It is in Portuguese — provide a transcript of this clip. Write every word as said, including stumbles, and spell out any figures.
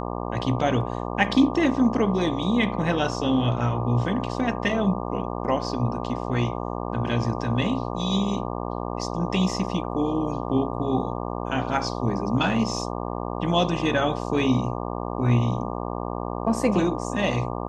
Aqui parou. Aqui teve um probleminha com relação ao governo, que foi até um próximo do que foi no Brasil também, e intensificou um pouco a, as coisas. Mas, de modo geral, foi... foi Conseguimos. Foi, é,